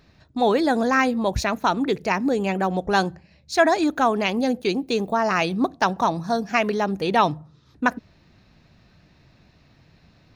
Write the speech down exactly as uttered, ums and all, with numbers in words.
Mỗi lần like, một sản phẩm được trả mười nghìn đồng một lần. Sau đó yêu cầu nạn nhân chuyển tiền qua lại, mất tổng cộng hơn hai mươi lăm tỷ đồng. Mặc